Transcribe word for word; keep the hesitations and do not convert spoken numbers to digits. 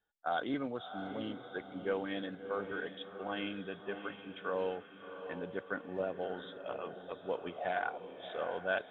uh, even with some links that can go in and further explain the different control and the different levels of, of what we have. So that